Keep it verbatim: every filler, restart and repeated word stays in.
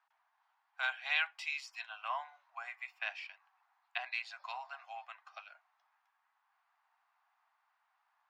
Her hair teased in a long, wavy fashion, and is a golden auburn color.